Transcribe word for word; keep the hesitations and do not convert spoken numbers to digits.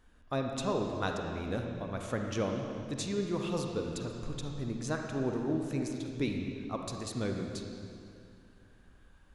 I am told, Madam Mina, by my friend John, that you and your husband have put up in exact order all things that have been up to this moment.